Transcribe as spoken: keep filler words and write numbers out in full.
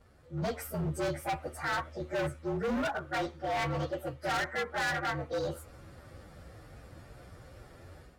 Mix and digs at the top. It goes blue right there, and then it gets a darker brown around the base.